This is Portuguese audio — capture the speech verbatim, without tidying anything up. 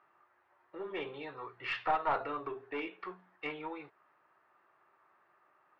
Um menino está nadando peito em um